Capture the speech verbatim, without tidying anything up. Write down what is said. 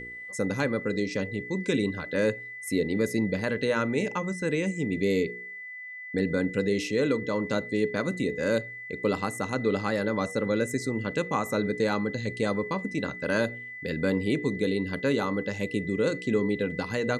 සඳහා එම ප්‍රදේශයන්හි පුද්ගලයන් හට සිය නිවසින් බැහැරට යාමේ අවසරය හිමි වේ. මෙල්බර්න් ප්‍රදේශයේ ලොක්ඩවුන් තත්ත්වයේ පැවතියද එකොළහ සහ දොළහ යන වසරවල සිසුන් හට පාසල් වෙත යාමට හැකියාව පවතින අතර මෙල්බර්න්හි පුද්ගලයන් හට යාමට හැකි දුර කිලෝමීටර් දහය